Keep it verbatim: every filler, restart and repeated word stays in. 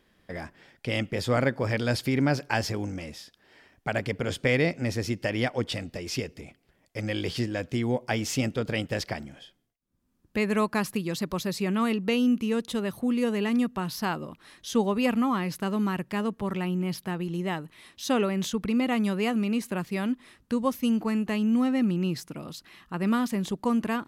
que empezó a recoger las firmas hace un mes. Para que prospere necesitaría ochenta y siete. En el legislativo hay ciento treinta escaños. Pedro Castillo se posesionó el veintiocho de julio del año pasado. Su gobierno ha estado marcado por la inestabilidad. Solo en su primer año de administración tuvo cincuenta y nueve ministros. Además, en su contra